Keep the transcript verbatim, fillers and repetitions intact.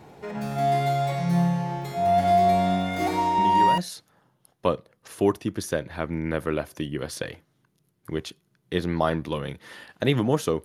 in the U S, but forty percent have never left the U S A, which is mind-blowing. And even more so,